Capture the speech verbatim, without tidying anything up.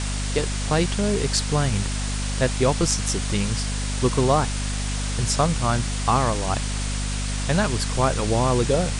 Yet Plato explained that the opposites of things look alike, and sometimes are alike, and that was quite a while ago.